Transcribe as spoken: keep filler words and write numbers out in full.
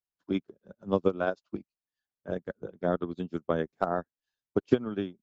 week, another last week. Uh, Garda was injured by a car. But generally,